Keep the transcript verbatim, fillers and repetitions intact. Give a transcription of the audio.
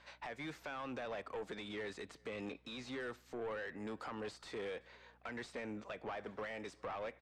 Have you found that like over the years it's been easier for newcomers to understand like why the brand is Brolic?